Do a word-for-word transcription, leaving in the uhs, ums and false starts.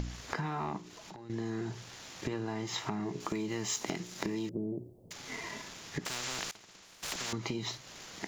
car owner realized far greater than believing. The motives